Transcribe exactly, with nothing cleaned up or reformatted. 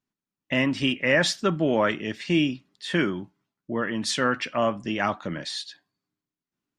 And he asked the boy if he, too, were in search of the alchemist.